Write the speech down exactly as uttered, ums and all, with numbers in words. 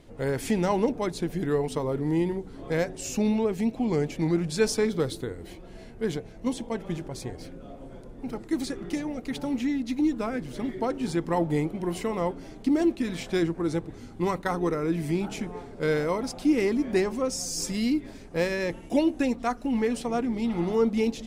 É, final não pode ser inferior a um salário mínimo, é súmula vinculante, número dezesseis do S T F. Veja, não se pode pedir paciência. Então, porque, você, porque é uma questão de dignidade. Você não pode dizer para alguém, um profissional, que mesmo que ele esteja, por exemplo, numa carga horária de vinte é, horas, que ele deva se é, contentar com meio salário mínimo, num ambiente